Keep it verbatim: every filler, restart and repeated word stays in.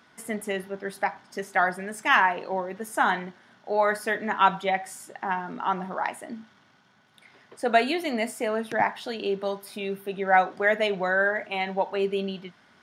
distances with respect to stars in the sky or the sun or certain objects um, on the horizon. So by using this, sailors were actually able to figure out where they were and what way they needed